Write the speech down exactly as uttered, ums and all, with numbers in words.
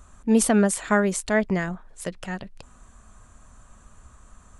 Misa must hurry start now, said Kadok.